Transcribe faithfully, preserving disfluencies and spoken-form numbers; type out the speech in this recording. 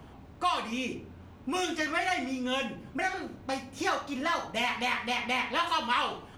ก็ดีมึงจะไม่ได้มีเงินไม่ต้องไปเที่ยวกินเหล้าแดกแดกแดกแดกแล้วก็เมา